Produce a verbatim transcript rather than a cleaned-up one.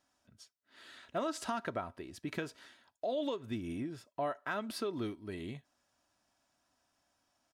Now let's talk about these, because all of these are absolutely